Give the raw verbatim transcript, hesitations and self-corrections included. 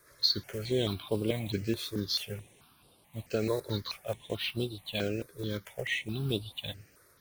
se posait un problème de définition, notamment entre approche médicale et approche non médicale.